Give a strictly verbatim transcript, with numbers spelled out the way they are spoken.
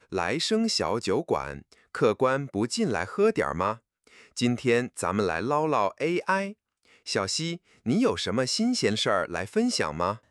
来生小酒馆，客官不进来喝点吗？今天咱们来唠唠 A I。小西，你有什么新鲜事儿来分享吗？